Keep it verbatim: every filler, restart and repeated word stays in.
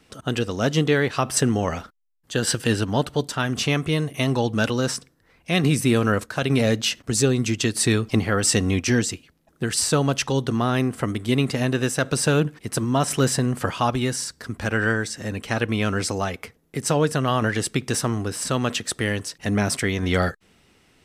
under the legendary Robson Moura. Joseph is a multiple-time champion and gold medalist, and he's the owner of Cutting Edge Brazilian Jiu-Jitsu in Harrison, New Jersey. There's so much gold to mine from beginning to end of this episode. It's a must-listen for hobbyists, competitors, and academy owners alike. It's always an honor to speak to someone with so much experience and mastery in the art.